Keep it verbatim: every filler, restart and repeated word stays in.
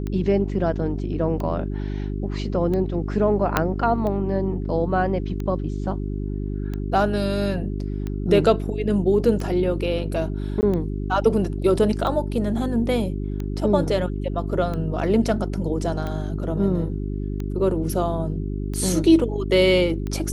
이벤트라든지 이런 걸. 혹시 너는 좀 그런 걸 안 까먹는 너만의 비법이 있어? 나는 응. 내가 보이는 모든 달력에, 그러니까 응. 나도 근데 여전히 까먹기는 하는데 첫 응. 번째로 이제 막 그런 뭐 알림장 같은 거 오잖아. 그러면은 응. 그거를 우선 수기로 내 책